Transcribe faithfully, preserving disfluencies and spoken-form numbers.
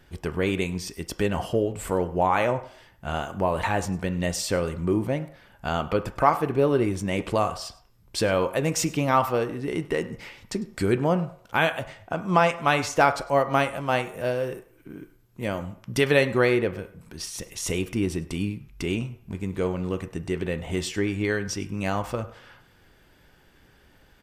With the ratings, it's been a hold for a while, uh, while it hasn't been necessarily moving. Uh, but the profitability is an A plus. So I think Seeking Alpha, it, it, it's a good one. I my my stocks are my my uh, you know dividend grade of safety is a D D. We can go and look at the dividend history here in Seeking Alpha.